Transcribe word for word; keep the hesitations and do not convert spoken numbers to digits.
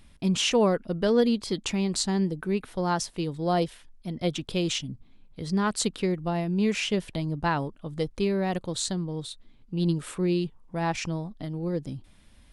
In short, ability to transcend the Greek philosophy of life and education is not secured by a mere shifting about of the theoretical symbols meaning free, rational, and worthy.